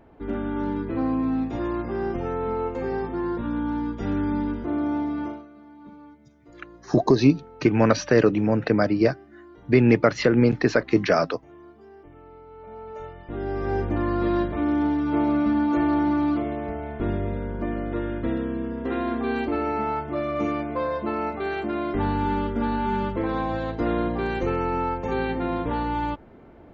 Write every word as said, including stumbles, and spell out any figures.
Fu così che il monastero di Monte Maria venne parzialmente saccheggiato.